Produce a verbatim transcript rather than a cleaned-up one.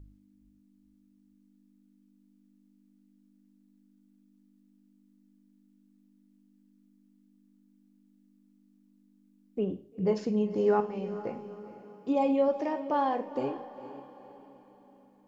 Sí, definitivamente. Y hay otra parte